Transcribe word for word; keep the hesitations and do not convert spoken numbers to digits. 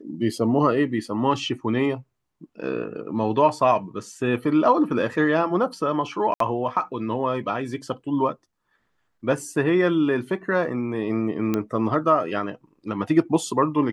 بيسموها ايه، بيسموها الشيفونية. آه، موضوع صعب، بس في الاول وفي الاخر هي منافسة مشروعة، هو حقه ان هو يبقى عايز يكسب طول الوقت. بس هي ال- الفكرة ان ان ان انت النهارده يعني لما تيجي تبص برضو